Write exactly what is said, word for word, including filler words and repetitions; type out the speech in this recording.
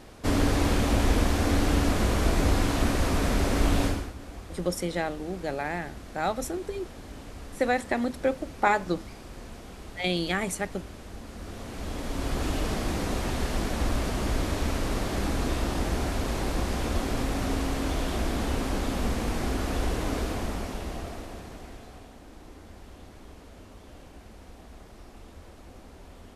Que você já aluga lá, tal, você não tem você vai ficar muito preocupado em: "Ai, será que eu"